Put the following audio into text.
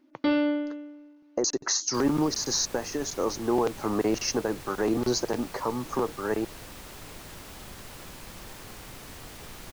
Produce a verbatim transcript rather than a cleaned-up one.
It's extremely suspicious there's no information about brains that didn't come from a brain.